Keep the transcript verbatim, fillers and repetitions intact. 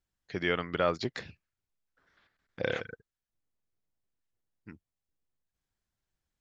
ediyorum birazcık. Ee, hı,